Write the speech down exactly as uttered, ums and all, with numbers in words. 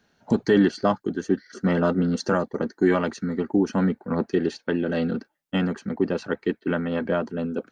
Hotellist lahkudes ütles meile administraator, et kui oleksime kell kuus hommikul hotellist välja läinud, näinuks me, kuidas rakett üle meie peade lendab.